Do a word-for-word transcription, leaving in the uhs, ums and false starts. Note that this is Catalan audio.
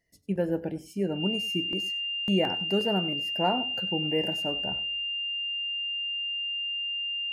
i desaparició de municipis, hi ha dos elements clau que convé ressaltar.